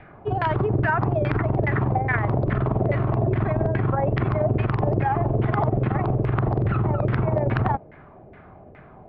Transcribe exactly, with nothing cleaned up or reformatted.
Yeah, he stopped me and he's thinking that's mad. Because he's claiming on the bike, you know, he's doing that. And we're scared of that.